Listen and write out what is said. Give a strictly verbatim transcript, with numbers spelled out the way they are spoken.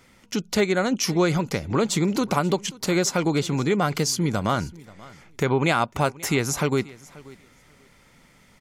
주택이라는 주거의 형태, 물론 지금도 단독주택에 살고 계신 분들이 많겠습니다만 대부분이 아파트에서 살고 있